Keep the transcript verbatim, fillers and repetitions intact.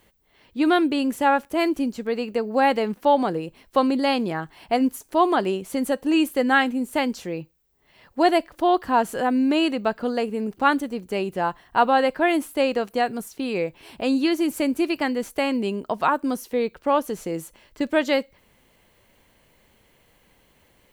Human beings are attempting to predict the weather informally for millennia, and formally since at least the nineteenth century. Weather forecasts are made by collecting quantitative data about the current state of the atmosphere and using scientific understanding of atmospheric processes to project